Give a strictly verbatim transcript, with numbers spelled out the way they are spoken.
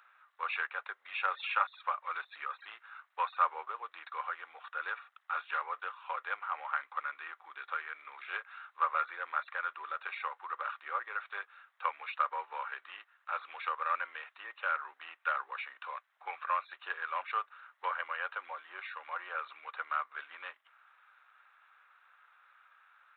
با شرکت بیش از شصت فعال سیاسی با سوابق و دیدگاه‌های مختلف از جواد خادم هماهنگ کننده کودتای نوژه و وزیر مسکن دولت شاپور بختیار گرفته تا مجتبی واحدی از مشاوران مهدی کروبی در واشنگتن. کنفرانسی که اعلام شد با حمایت مالی شماری از متمولین